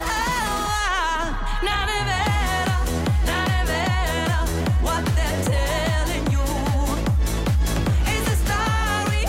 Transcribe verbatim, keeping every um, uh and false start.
What they're telling you is a story